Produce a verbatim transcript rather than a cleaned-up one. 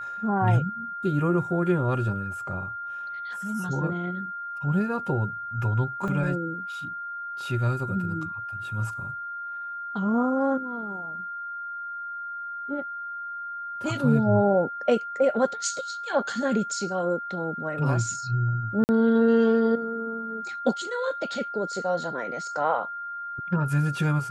はい。日本っていろいろ方言あるじゃないですか。ありまそれ、すね。それだとどのうくらいん。ち、違うとかってなんかうん。あったりしますか？ああ。え、で例えば、も、え、え、私的にはかなり違うと思いはい、うます。ん。うーん。沖縄って結構違うじゃないですか。いや、全然違います